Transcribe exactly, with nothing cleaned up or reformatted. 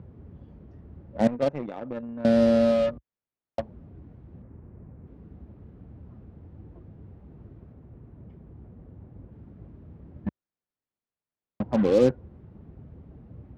Anh có theo dõi bên uh... hôm bữa